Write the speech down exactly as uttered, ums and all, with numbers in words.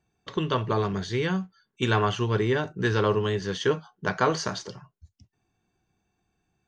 Es pot contemplar la masia i la masoveria des de la urbanització de Cal Sastre.